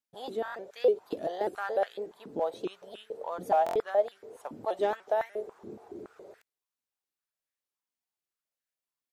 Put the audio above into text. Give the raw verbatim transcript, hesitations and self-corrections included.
नहीं जानते कि अल्लाह ताला इनकी पोशीदगी और ज़ाहिरदारी सबको जानता है।